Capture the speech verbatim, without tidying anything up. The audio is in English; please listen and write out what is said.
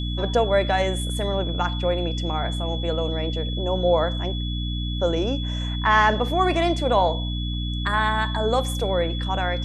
But don't worry guys, Simran will be back joining me tomorrow, so I won't be a lone ranger no more, thankfully. Um, before we get into it all, uh, a love story caught our attention.